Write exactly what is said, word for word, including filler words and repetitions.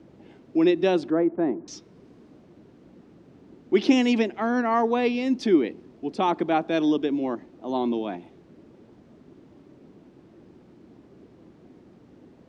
when it does great things. We can't even earn our way into it. We'll talk about that a little bit more along the way.